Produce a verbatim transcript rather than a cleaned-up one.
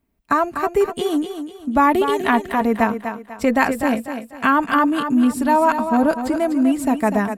ᱟᱢ ᱠᱷᱟᱹᱛᱤᱨ ᱤᱧ ᱵᱟᱹᱲᱤᱡ ᱤᱧ ᱟᱴᱠᱟᱨᱮᱫᱟ ᱪᱮᱫᱟᱜ ᱥᱮ ᱟᱢ ᱟᱢᱤᱡ ᱢᱤᱥᱨᱟᱣᱟᱜ ᱦᱚᱨᱚᱜ ᱪᱤᱱᱮᱢ ᱢᱤᱥ ᱟᱠᱟᱫᱟ᱾